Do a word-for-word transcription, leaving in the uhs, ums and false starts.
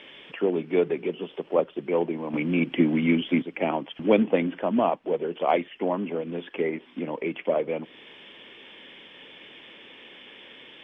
It's really good. That gives us the flexibility when we need to. We use these accounts when things come up, whether it's ice storms or in this case, you know, H five N one.